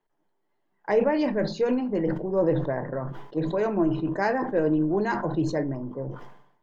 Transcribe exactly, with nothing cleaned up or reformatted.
Hay varias versiones del escudo de ferro, que fueron modificadas pero ninguna oficialmente.